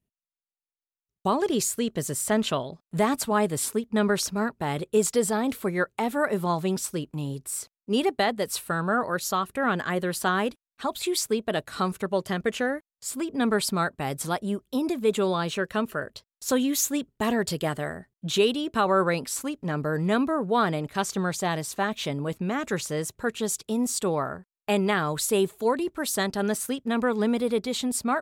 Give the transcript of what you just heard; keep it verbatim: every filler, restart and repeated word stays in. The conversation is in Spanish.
Quality sleep is essential. That's why the Sleep Number Smart Bed is designed for your ever-evolving sleep needs. Need a bed that's firmer or softer on either side? Helps you sleep at a comfortable temperature? Sleep Number Smart Beds let you individualize your comfort, so you sleep better together. J D Power ranks Sleep Number number one in customer satisfaction with mattresses purchased in-store. And now, save forty percent on the Sleep Number Limited Edition Smart